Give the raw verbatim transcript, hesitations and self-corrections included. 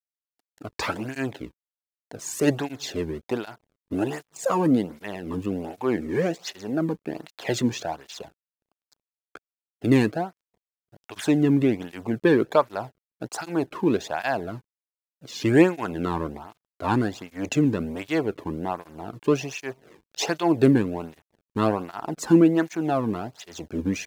당연히 세동 제베들라 원래 싸워진 매 문중목을 왜 제전남부터 개심시다 그랬어. 이내다 독선염계 길을 빼를 깝라 창매 툴을 샤야라 시행원이 나로나 다나시 유팀도 매개베 돈 나로나 조시시 최동 대명원 나로나 창매냠출 나로나 제지 비비시